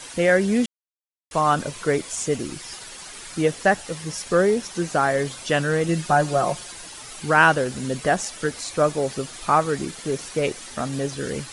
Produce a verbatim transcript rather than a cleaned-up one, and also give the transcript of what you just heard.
They are usually fond of great cities, the effect of the spurious desires generated by wealth, rather than the desperate struggles of poverty to escape from misery.